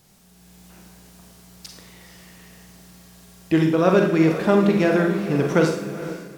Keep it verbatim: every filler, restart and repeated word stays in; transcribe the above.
Dearly beloved, we have come together in the presence